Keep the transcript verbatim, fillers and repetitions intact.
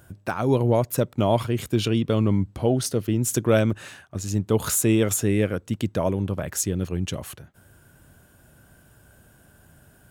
Dauer-WhatsApp-Nachrichten schreiben und einem Post auf Instagram. Also sie sind doch sehr, sehr digital unterwegs in ihren Freundschaften.